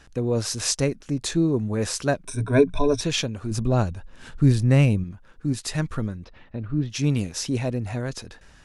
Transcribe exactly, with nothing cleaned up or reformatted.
There was the stately tomb where slept the great politician whose blood, whose name, whose temperament, and whose genius he had inherited.